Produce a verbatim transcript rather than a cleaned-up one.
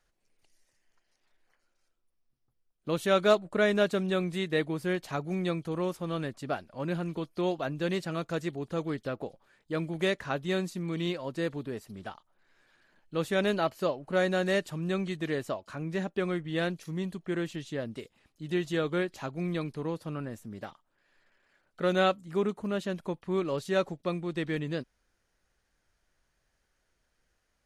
러시아가 우크라이나 점령지 네 곳을 자국 영토로 선언했지만 어느 한 곳도 완전히 장악하지 못하고 있다고 영국의 가디언 신문이 어제 보도했습니다. 러시아는 앞서 우크라이나 내 점령지들에서 강제 합병을 위한 주민투표를 실시한 뒤 이들 지역을 자국 영토로 선언했습니다. 그러나 이고르 코나시안코프 러시아 국방부 대변인은